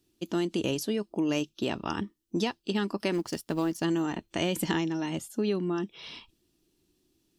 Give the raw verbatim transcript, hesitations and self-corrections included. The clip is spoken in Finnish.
Meditointi ei suju kuin leikkiä vaan. Ja ihan kokemuksesta voin sanoa, että ei se aina lähde sujumaan.